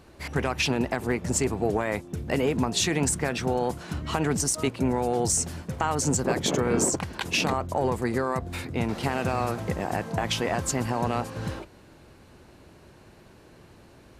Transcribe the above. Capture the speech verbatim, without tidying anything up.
Production in every conceivable way. An eight-month shooting schedule, hundreds of speaking roles, thousands of extras, shot all over Europe, in Canada, at, actually at Saint Helena.